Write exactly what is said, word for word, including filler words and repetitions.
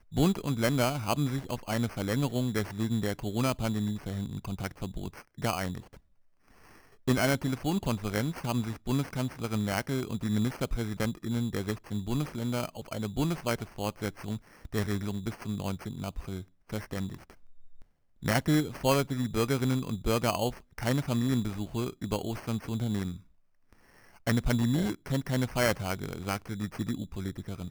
Bund und Länder haben sich auf eine Verlängerung des wegen der Corona-Pandemie verhängten Kontaktverbots geeinigt. In einer Telefonkonferenz haben sich Bundeskanzlerin Merkel und die MinisterpräsidentInnen der sechzehn Bundesländer auf eine bundesweite Fortsetzung der Regelung bis zum neunzehnten April verständigt. Merkel forderte die Bürgerinnen und Bürger auf, keine Familienbesuche über Ostern zu unternehmen. Eine Pandemie kennt keine Feiertage, sagte die C D U-Politikerin.